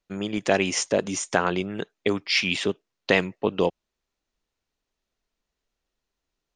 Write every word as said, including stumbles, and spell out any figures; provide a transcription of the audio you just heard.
militarista di Stalin e ucciso tempo dopo.